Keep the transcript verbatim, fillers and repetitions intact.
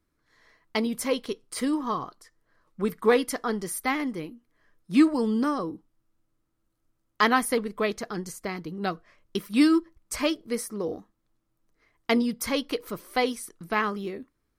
and you take it to heart with greater understanding, you will know. And I say with greater understanding, no, if you take this law and you take it for face value,